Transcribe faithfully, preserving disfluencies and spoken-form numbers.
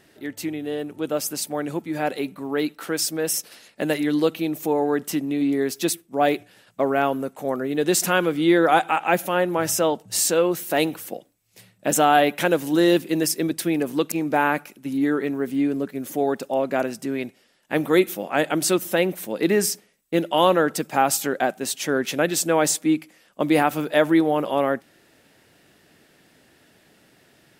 You're tuning in with us this morning. I hope you had a great Christmas and that you're looking forward to New Year's just right around the corner. You know, this time of year, I, I find myself so thankful as I kind of live in this in-between of looking back the year in review and looking forward to all God is doing. I'm grateful. I, I'm so thankful. It is an honor to pastor at this church, and I just know I speak on behalf of everyone on our